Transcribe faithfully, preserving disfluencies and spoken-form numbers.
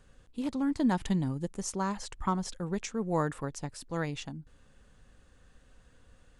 He had learned enough to know that this last promised a rich reward for its exploration.